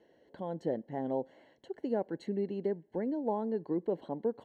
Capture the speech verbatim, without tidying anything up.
Content panel took the opportunity to bring along a group of Humber